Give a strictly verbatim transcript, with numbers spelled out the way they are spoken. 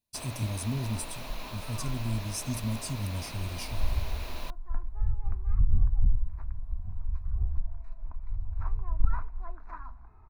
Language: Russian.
С этой возможностью мы хотели бы объяснить мотивы нашего решения.